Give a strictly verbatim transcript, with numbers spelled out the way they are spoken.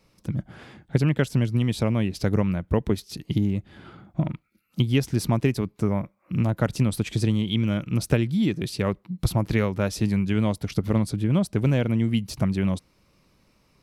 Хотя, мне кажется, между ними все равно есть огромная пропасть. И если смотреть вот на картину с точки зрения именно ностальгии, то есть я вот посмотрел, да, середину девяностых, чтобы вернуться в девяностые, вы, наверное, не увидите там девяностые.